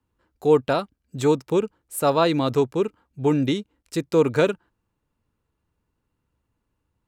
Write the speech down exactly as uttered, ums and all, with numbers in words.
Kota, Jodhpur, Sawai Madhopur, Bundi, Chittorgarh,